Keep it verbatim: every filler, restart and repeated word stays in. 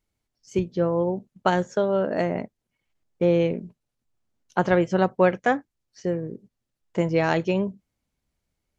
Si yo paso, eh, eh, atravieso la puerta, se- tendría alguien